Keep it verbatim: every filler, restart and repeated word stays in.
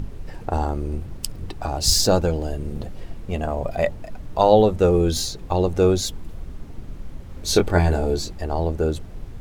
um, uh, Sutherland, you know, I, all of those, all of those sopranos and all of those